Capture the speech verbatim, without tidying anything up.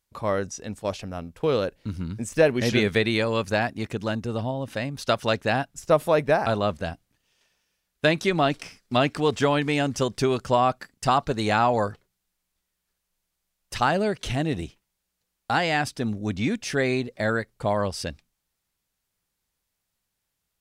cards and flush them down the toilet. Mm-hmm. Instead, we maybe should... a video of that you could lend to the Hall of Fame. Stuff like that. Stuff like that. I love that. Thank you, Mike. Mike will join me until two o'clock, top of the hour. Tyler Kennedy. I asked him, would you trade Erik Karlsson?